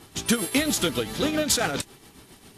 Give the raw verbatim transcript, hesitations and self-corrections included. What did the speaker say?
To instantly clean and sanitize.